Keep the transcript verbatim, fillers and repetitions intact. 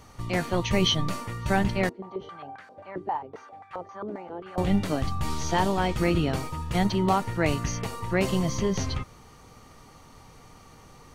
air filtration, front air conditioning, airbags, auxiliary audio input, satellite radio, anti-lock brakes, braking assist.